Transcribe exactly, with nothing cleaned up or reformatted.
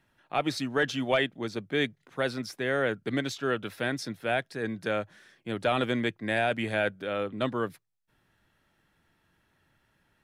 Obviously, Reggie White was a big presence there, uh, the Minister of Defense, in fact, and, uh, you know, Donovan McNabb. You had a number of